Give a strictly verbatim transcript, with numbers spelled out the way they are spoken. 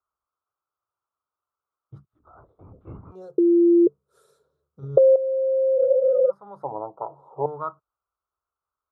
にゃうん、野球がそもそもなんか、ほうが